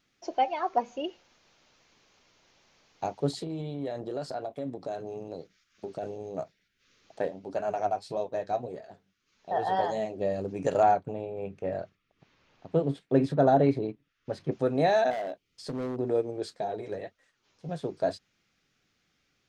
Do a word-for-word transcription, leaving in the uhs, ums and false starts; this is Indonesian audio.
Sukanya apa sih? Aku sih yang jelas anaknya bukan bukan apa ya, bukan anak-anak slow kayak kamu ya. Aku sukanya Heeh. yang kayak lebih gerak nih, kayak aku lagi suka lari sih. Meskipun ya seminggu dua minggu sekali lah ya. Cuma suka sih.